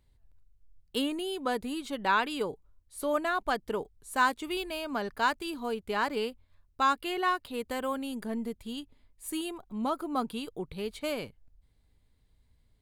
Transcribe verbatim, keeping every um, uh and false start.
એની બધી જ ડાળીઓ, સોનાપત્રો સાચવીને મલકાતી હોય ત્યારે, પાકેલા ખેતરોની ગંધથી સીમ મઘમઘી ઊઠે છે.